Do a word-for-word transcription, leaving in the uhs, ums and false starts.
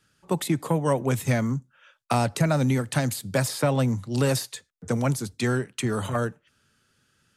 Books you co-wrote with him, uh, ten on the New York Times best-selling list, the ones that's dear to your heart.